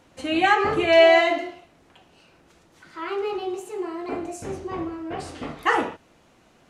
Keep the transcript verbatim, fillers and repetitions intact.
two M kid. Hi, my name is Simone and this is my mom, Roshi. Hi.